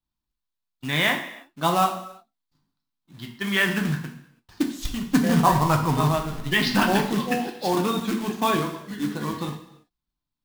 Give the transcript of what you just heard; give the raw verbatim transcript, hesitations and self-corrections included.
Neye? Gala. Gittim geldim ben. Amına koyayım. beş tane. Orada da Türk mutfağı yok.